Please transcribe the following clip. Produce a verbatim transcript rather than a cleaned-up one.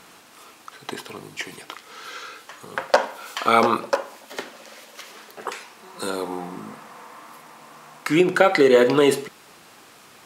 С этой стороны ничего нет. А, а, Квин Катлери одна из